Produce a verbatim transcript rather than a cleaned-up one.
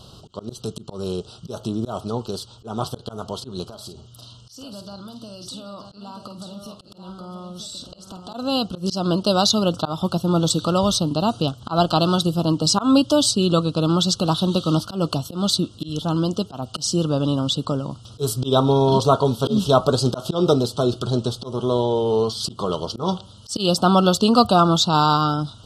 con este tipo de, de actividad, ¿no? Que es la más cercana posible casi. Sí, totalmente. De hecho, la conferencia que tenemos esta tarde precisamente va sobre el trabajo que hacemos los psicólogos en terapia. Abarcaremos diferentes ámbitos y lo que queremos es que la gente conozca lo que hacemos y, y realmente para qué sirve venir a un psicólogo. Es, digamos, la conferencia presentación donde estáis presentes todos los psicólogos, ¿no? Sí, estamos los cinco que vamos a,